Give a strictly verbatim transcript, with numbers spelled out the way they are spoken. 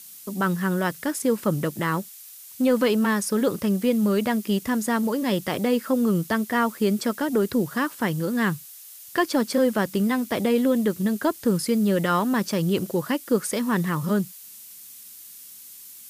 bằng hàng loạt các siêu phẩm độc đáo. Nhờ vậy mà số lượng thành viên mới đăng ký tham gia mỗi ngày tại đây không ngừng tăng cao, khiến cho các đối thủ khác phải ngỡ ngàng. Các trò chơi và tính năng tại đây luôn được nâng cấp thường xuyên, nhờ đó mà trải nghiệm của khách cược sẽ hoàn hảo hơn.